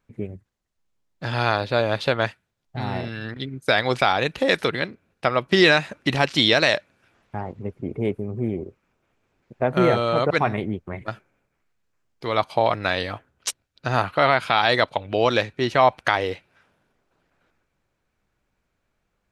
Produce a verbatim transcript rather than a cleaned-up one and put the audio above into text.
จริงอ่าใช่ไหมใช่ไหมๆใช่อืมยิ่งแสงอุตสาหเนี่ยเท่สุดงั้นสำหรับพี่นะอิทาจิอะแหละใช่ในสีเท่จริงพี่แล้วเออพี่แบบชอบตัวละเป็นครไหนอีกไหมนะตัวละครไหนอ่ะอ่าก็คล้ายๆกับของโบ๊ทเลยพี่ชอบไก่